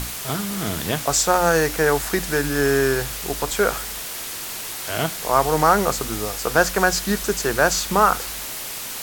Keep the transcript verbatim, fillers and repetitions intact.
Ah, ja. Og så øh, kan jeg jo frit vælge operatør. Ja. Og abonnement og så videre. Så hvad skal man skifte til? Hvad er smart?